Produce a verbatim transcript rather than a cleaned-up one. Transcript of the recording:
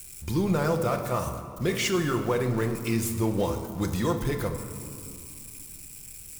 Blue Nile dot com. Make sure your wedding ring is the one with your pick of